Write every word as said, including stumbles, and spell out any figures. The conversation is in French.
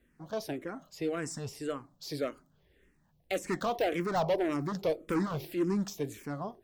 Encore cinq ans? C'est, ouais, c'est six ans. six ans. Est-ce que quand t'es arrivé là-bas dans la ville, t'as, t'as eu un feeling que c'était différent?